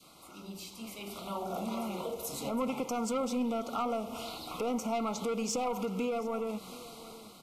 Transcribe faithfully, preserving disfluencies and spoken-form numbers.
initiatief heeft genomen om dat weer op te zetten. En moet ik het dan zo zien dat alle Bentheimers door diezelfde beer worden